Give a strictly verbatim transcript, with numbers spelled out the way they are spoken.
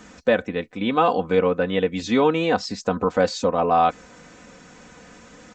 esperti del clima, ovvero Daniele Visioni, assistant professor alla